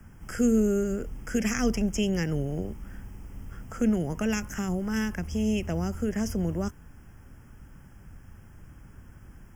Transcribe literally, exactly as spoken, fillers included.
คือคือถ้าเอาจริงๆอ่ะหนูคือหนูก็รักเขามากอะพี่แต่ว่าคือถ้าสมมติว่า